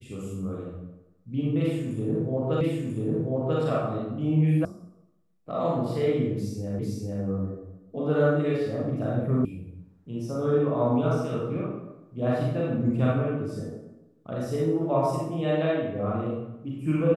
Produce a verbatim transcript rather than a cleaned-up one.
yaşıyorsun böyle. bin beş yüzlerin orta beş yüzlerin orta çarpı bin yüzden tamam mı? Şeye girmişsin yani, yani böyle. O dönemde yaşayan bir tane köylü. İnsan öyle bir ambiyans yaratıyor. Gerçekten mükemmel ötesi. Hani senin bu bahsettiğin yerler gibi yani bir türbe